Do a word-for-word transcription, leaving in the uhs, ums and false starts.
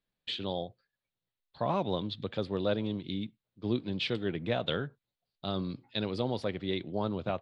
problems because we're letting him eat gluten and sugar together. Um, and it was almost like if he ate one without